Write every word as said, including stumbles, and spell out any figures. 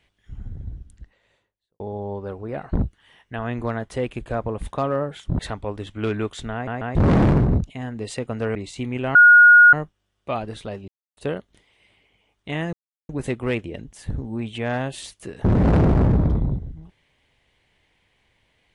So there we are. Now I'm gonna take a couple of colors. For example, this blue looks nice, and the secondary is similar but slightly softer. And with a gradient, we just